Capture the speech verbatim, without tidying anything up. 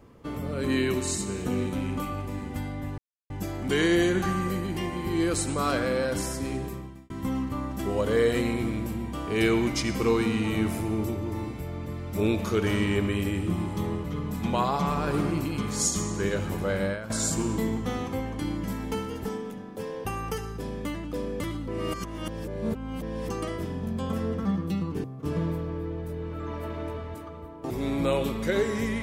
Eu sei, nele esmaece, porém eu te proívo um crime mais perverso. Não queira